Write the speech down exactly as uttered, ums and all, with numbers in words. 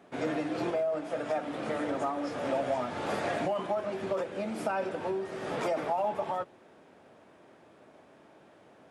Get it in email instead of having to carry it around with it if you don't want. More importantly, if you go to inside of the booth, we have all of the hardware.